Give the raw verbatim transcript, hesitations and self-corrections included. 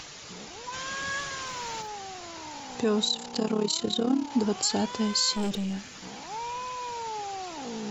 пес второй сезон двадцатая серия